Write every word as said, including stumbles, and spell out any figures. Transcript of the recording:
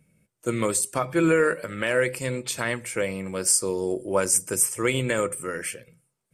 The most popular American chime train whistle was the three-note version.